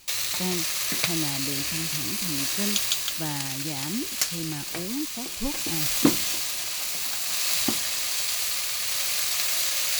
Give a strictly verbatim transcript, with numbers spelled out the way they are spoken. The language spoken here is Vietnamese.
gan hay là bị căng thẳng thần kinh và giảm khi mà uống các thuốc này.